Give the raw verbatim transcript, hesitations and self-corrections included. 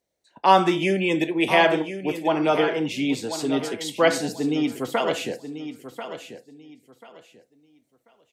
on the union that we have in, with one another in Jesus, and it expresses the need for fellowship.